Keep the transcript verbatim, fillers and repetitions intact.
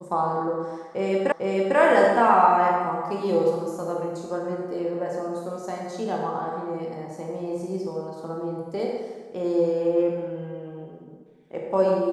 farlo. Ehm, però ehm, però in realtà ecco anche io sono stata principalmente vabbè sono sono stata in Cina, ma alla fine, ehm, sei mesi sol solamente, ehm, e poi